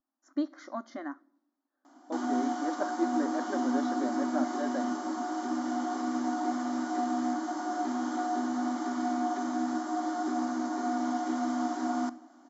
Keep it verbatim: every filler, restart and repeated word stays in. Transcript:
מספיק שעות שינה. אוקיי, יש לך טיפ לאיך לוודא שבאמת נעשה את האימון?